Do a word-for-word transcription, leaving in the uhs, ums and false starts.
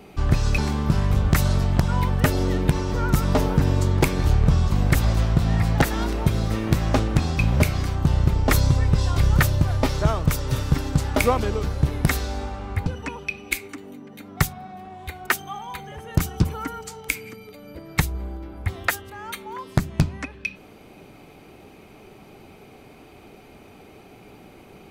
Down. Drum it, look.